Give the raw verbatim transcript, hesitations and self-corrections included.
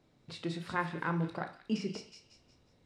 tussen vraag en aanbod qua I C T